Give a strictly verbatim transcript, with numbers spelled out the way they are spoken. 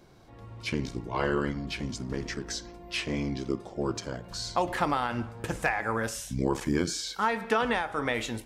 Change the wiring, change the matrix, change the cortex. Oh, come on, Pythagoras. Morpheus. I've done affirmations.